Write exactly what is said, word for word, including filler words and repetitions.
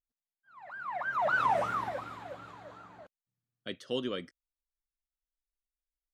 I told you I